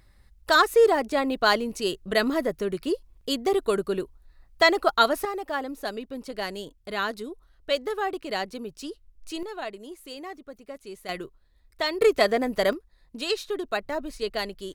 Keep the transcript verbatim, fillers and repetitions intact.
కాశీరాజ్యాన్ని పాలించే బ్రహ్మదత్తుడికి ఇద్దరు కొడుకులు. తనకు అవసానకాలం సమీపించగానే రాజు పెద్దవాడికి రాజ్యమిచ్చి, చిన్నవాడిని సేనాధిపతిగా చేశాడు. తండ్రి తదనంతరం జ్యేష్ఠుడి పట్టాభిషేకానికి